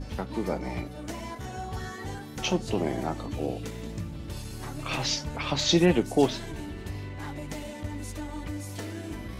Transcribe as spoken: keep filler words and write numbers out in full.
役がね、ちょっとね、なんかこう、走、走れるコース、